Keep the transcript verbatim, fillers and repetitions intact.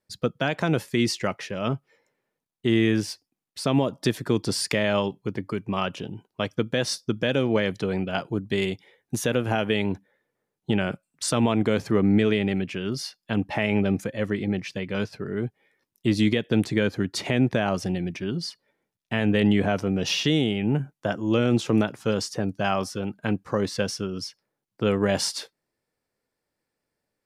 But that kind of fee structure is somewhat difficult to scale with a good margin. Like the best, the better way of doing that would be, instead of having, you know, someone go through a million images and paying them for every image they go through, is you get them to go through ten thousand images, and then you have a machine that learns from that first ten thousand and processes the rest